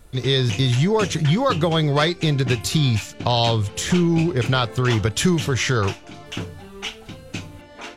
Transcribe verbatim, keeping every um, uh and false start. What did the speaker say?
is is you are you are going right into the teeth of two, if not three, but two for sure,